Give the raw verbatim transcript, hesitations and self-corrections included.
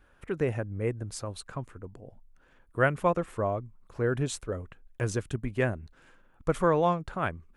After they had made themselves comfortable, Grandfather Frog cleared his throat as if to begin, but for a long time